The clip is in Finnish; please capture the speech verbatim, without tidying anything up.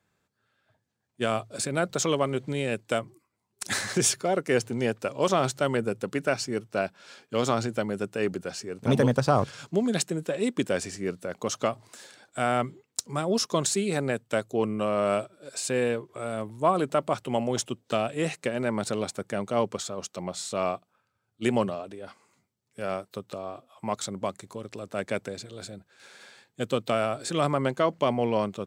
Ja se näyttäisi olevan nyt niin, että siis karkeasti niin, että osa on sitä mieltä, että pitäisi siirtää ja osa on sitä mieltä, että ei pitäisi siirtää. Mitä mieltä sä oot? Mun mielestä niitä ei pitäisi siirtää, koska ää, mä uskon siihen, että kun ää, se ää, vaalitapahtuma muistuttaa ehkä enemmän sellaista, että käyn kaupassa ostamassa limonaadia ja tota, maksan pankkikortilla tai käteisellä sen. Ja tota, silloinhan mä menen kauppaan, mulla on tota,